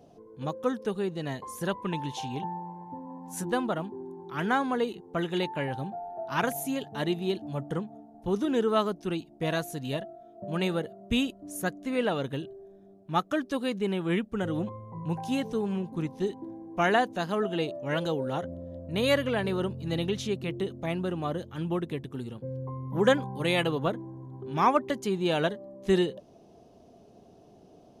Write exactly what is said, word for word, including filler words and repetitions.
மக்கள் தொகை தின சிறப்பு நிகழ்ச்சியில் சிதம்பரம் அண்ணாமலை பல்கலைக்கழகம் அரசியல் அறிவியல் மற்றும் பொது நிர்வாகத்துறை பேராசிரியர் முனைவர் பி சக்திவேல் அவர்கள் மக்கள் தொகை தின விழிப்புணர்வும் முக்கியத்துவமும் குறித்து பல தகவல்களை வழங்க உள்ளார். நேயர்கள் அனைவரும் இந்த நிகழ்ச்சியை கேட்டு பயன்பெறுமாறு அன்போடு கேட்டுக்கொள்கிறோம். உடன் உரையாடுபவர் மாவட்ட செய்தியாளர் திரு